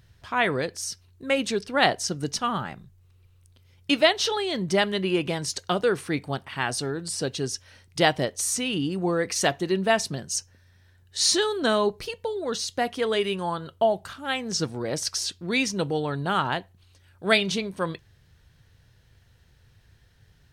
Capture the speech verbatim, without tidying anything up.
pirates, major threats of the time. Eventually, indemnity against other frequent hazards, such as death at sea, were accepted investments. Soon, though, people were speculating on all kinds of risks, reasonable or not, ranging from